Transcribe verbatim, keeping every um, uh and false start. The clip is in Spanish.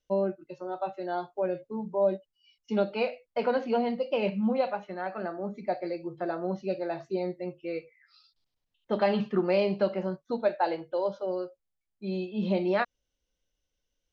porque son apasionadas por el fútbol, sino que he conocido gente que es muy apasionada con la música, que les gusta la música, que la sienten, que tocan instrumentos, que son súper talentosos y, y genial.